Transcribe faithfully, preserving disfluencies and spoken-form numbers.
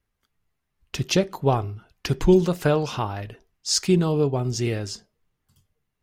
To check one, to pull the fell hide, skin over one's ears.